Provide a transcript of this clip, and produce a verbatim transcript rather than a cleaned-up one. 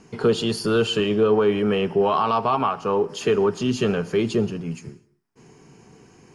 克西斯是一个位于美国阿拉巴马州切罗基县的非建制地区。